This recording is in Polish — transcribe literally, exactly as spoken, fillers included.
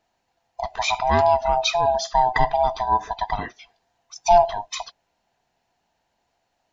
Na pożegnanie wręczyła mu swoją gabinetową fotografię, zdjętą przed